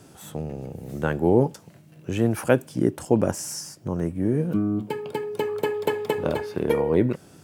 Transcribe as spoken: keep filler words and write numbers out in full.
son dingo. J'ai une frette qui est trop basse dans l'aigu. Là, c'est horrible.